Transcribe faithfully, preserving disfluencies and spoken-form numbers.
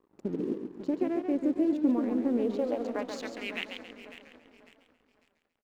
Check out our Facebook page for more information and to register for the event.